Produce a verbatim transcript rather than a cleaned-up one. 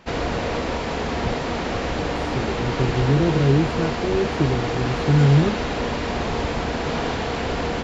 La cordillera atraviesa todo Chile, de sur a norte.